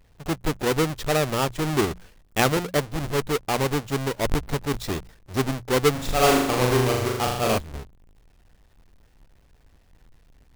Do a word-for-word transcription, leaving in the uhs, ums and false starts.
কিন্তু কদম ছাড়া না চললেও এমন একদিন হয়তো আমাদের জন্য অপেক্ষা করছে, যেদিন কদম ছাড়াই আমাদের মাঝে আশা আসবে।